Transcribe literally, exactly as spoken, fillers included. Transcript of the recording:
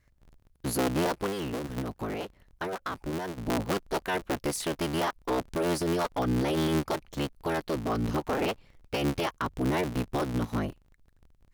যদি আপুনি লোভ নকৰে আৰু আপোনাক বহুত টকাৰ প্ৰতিশ্ৰুতি দিয়া অপ্ৰয়োজনীয় অনলাইন লিংকত ক্লিক কৰাটো বন্ধ কৰে তেন্তে আপোনাৰ বিপদ নহয়।